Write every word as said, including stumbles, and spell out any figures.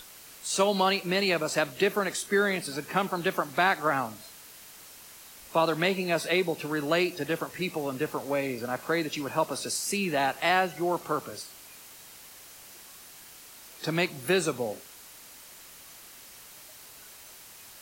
So many, many of us have different experiences and come from different backgrounds. Father, making us able to relate to different people in different ways. And I pray that you would help us to see that as your purpose. To make visible